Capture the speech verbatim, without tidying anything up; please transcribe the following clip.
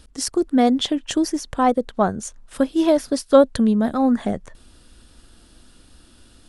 This good man shall choose his bride at once, for he hath restored to me my own head.